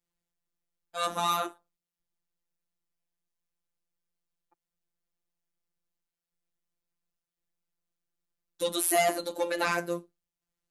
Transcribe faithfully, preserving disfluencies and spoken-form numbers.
Aham. Tudo certo, tudo combinado.